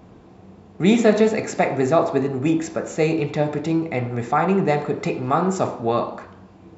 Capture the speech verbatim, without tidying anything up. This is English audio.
Researchers expect results within weeks but say interpreting and refining them could take months of work